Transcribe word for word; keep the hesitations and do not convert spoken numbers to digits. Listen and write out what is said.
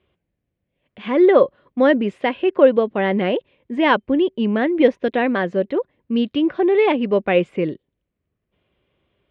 Hello! মই বিশ্বাসেই কৰিব পৰা নাই যে আপুনি ইমান ব্যস্ততাৰ মাজতো মিটিংখনলৈ আহিব পাৰিছিল।